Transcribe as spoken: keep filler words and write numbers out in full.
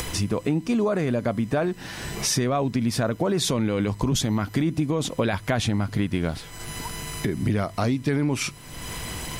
¿En qué lugares de la capital se va a utilizar? ¿Cuáles son lo, los cruces más críticos o las calles más críticas? Eh, mira, ahí tenemos